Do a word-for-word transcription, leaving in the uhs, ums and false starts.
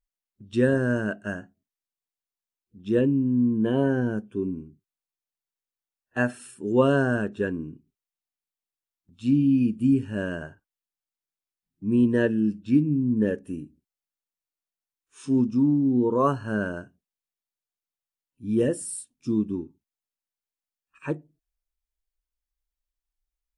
جاء جنات أفواجا جيدها من الجنة فجورها يسجد حج